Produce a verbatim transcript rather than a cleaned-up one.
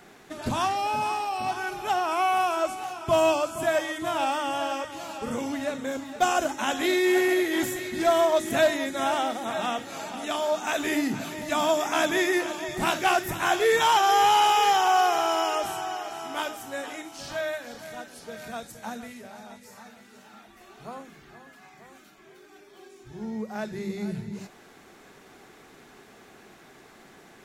تار راست با زینب روی منبر علیست یا زینب یا علی یا علی فقط علی است متن این شعر خط به خط علی است او علی